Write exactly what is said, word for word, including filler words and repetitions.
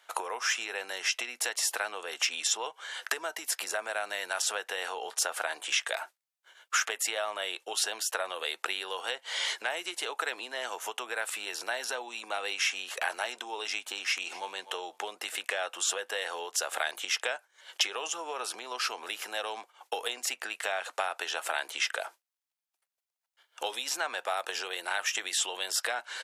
ako rozšírené štyridsaťstranové číslo, tematicky zamerané na svätého otca Františka. V špeciálnej osemstranovej prílohe nájdete okrem iného fotografie z najzaujímavejších a najdôležitejších momentov pontifikátu svätého otca Františka či rozhovor s Milošom Lichnerom o encyklikách pápeža Františka. O význame pápežovej návštevy Slovenska